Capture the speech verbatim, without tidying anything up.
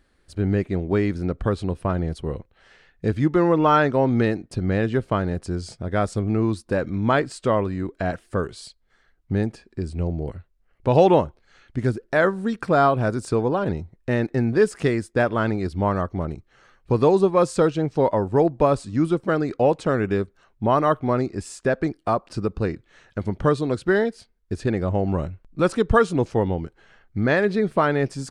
has been making waves in the personal finance world. If you've been relying on Mint to manage your finances, I got some news that might startle you at first. Mint is no more. But hold on, because every cloud has its silver lining. And in this case, that lining is Monarch Money. For those of us searching for a robust, user-friendly alternative, Monarch Money is stepping up to the plate. And from personal experience, it's hitting a home run. Let's get personal for a moment. Managing finances